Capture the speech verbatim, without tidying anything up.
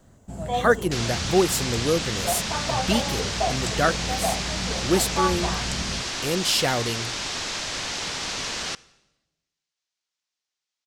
hearkening that voice in the wilderness, a beacon in the darkness, whispering and shouting.